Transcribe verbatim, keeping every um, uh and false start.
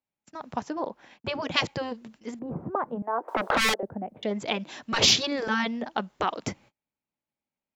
It's not possible. They would have to be smart enough to draw the connections and machine learn about